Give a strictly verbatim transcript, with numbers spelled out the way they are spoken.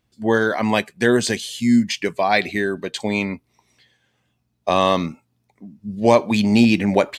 where I'm like, there is a huge divide here between um, what we need and what